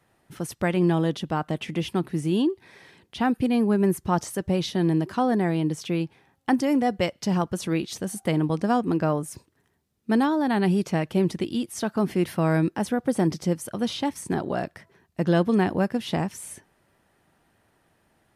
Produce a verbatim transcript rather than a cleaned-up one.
for spreading knowledge about their traditional cuisine, championing women's participation in the culinary industry, and doing their bit to help us reach the Sustainable Development Goals. Manal and Anahita came to the Eat Stockholm Food Forum as representatives of the Chefs Network, a global network of chefs